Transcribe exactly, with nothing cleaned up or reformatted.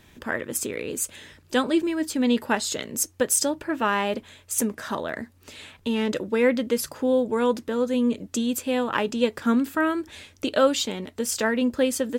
part of a series. Don't leave me with too many questions, but still provide some color. And where did this cool world building detail idea come from? The ocean, the starting place of the